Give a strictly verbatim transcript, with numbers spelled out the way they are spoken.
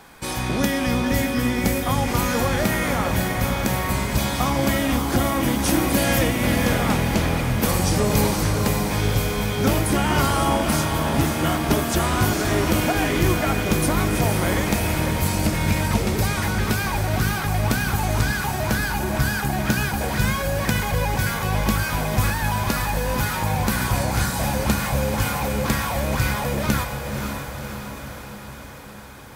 Will you leave me on my way? Or will you call me today? No joke, no doubt. You got no time, baby. Hey, you got no time for me.